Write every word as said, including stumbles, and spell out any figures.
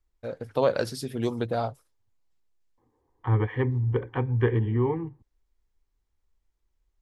الطبق الأساسي في اليوم بتاعك. أنا بحب أبدأ اليوم